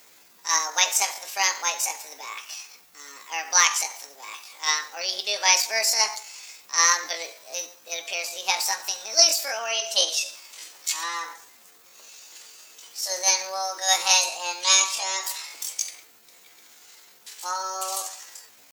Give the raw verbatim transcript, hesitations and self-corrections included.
uh, white set for the front, white set for the back, uh, or black set for the back. Uh, or you can do it vice versa, um, but it, it, it appears that you have something, at least for orientation. Um, so then we'll go ahead and match up all